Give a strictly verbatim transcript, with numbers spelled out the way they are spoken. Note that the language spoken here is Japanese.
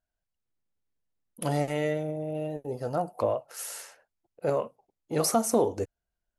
ええ、いや、なんか、いや、良さそうで